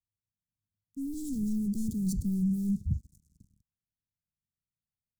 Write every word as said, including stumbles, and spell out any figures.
Не, я ударилась головой.